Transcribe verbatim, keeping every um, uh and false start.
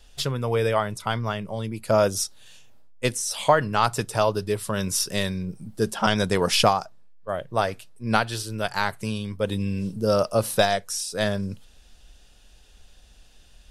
them in the way they are in Timeline only because it's hard not to tell the difference in the time that they were shot. Right. Like, not just in the acting, but in the effects and